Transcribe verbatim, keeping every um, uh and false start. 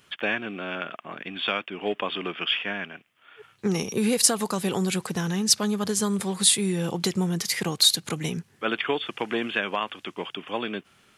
stenen uh, in Zuid-Europa zullen verschijnen. Nee, u heeft zelf ook al veel onderzoek gedaan hè, in Spanje. Wat is dan volgens u uh, op dit moment het grootste probleem? Wel, het grootste probleem zijn watertekorten, vooral in het